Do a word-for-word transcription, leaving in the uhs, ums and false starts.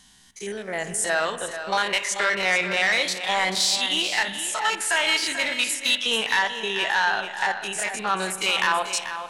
Lorenzo, One Extraordinary Marriage, and she, I'm so excited she's going to be speaking at the uh, at the Sexy Mamas Day Out